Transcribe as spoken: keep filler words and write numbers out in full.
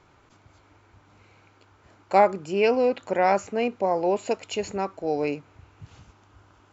как делают красный полосок чесноковой